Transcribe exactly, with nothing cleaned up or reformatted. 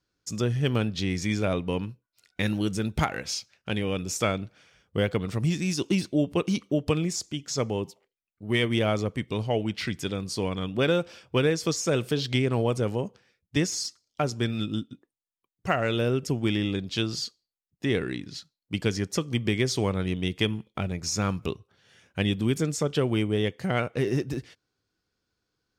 to him and Jay-Z's album, N-Words in Paris, and you'll understand where I'm coming from. He's he's he's open. He openly speaks about where we are as a people, how we treated, and so on, and whether whether it's for selfish gain or whatever. This has been parallel to Willie Lynch's theories, because you took the biggest one and you make him an example, and you do it in such a way where you can't. It, it,